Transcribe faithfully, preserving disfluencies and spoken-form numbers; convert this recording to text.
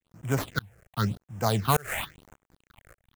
just a diverse